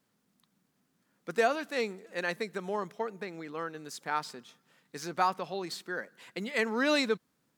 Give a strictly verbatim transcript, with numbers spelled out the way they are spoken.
But the other thing, and I think the more important thing we learn in this passage, is about the Holy Spirit. And, and really the